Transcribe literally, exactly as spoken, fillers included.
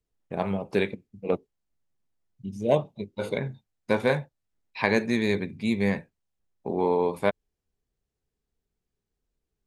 يا عم قلت لك غلط. بالظبط، انت فاهم. انت فاهم. الحاجات دي بتجيب يعني.